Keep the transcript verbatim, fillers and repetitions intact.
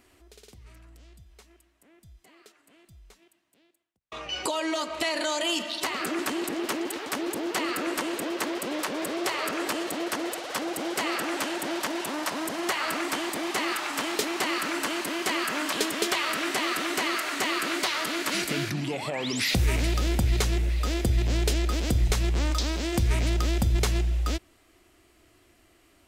Con los terroristas. And do the Harlem Shake.